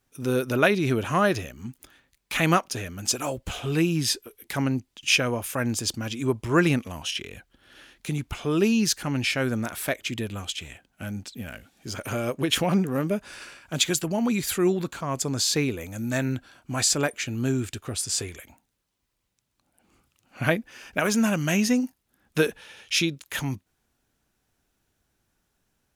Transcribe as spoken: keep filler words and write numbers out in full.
the, the lady who had hired him came up to him and said, "Oh, please come and show our friends this magic. You were brilliant last year. Can you please come and show them that effect you did last year?" And, you know, he's like, uh, which one, remember? And she goes, "The one where you threw all the cards on the ceiling and then my selection moved across the ceiling." Right? Now, isn't that amazing? That she'd come